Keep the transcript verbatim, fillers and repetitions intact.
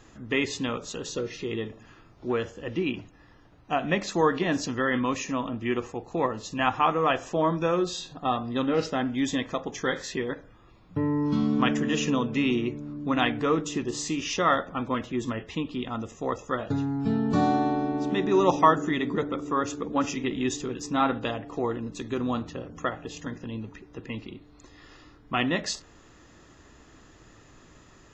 bass notes associated with a D. Uh, makes for, again, some very emotional and beautiful chords. Now, how do I form those? Um, you'll notice that I'm using a couple tricks here. My traditional D, when I go to the C sharp, I'm going to use my pinky on the fourth fret. It's maybe a little hard for you to grip at first, but once you get used to it, it's not a bad chord, and it's a good one to practice strengthening the, the pinky. My next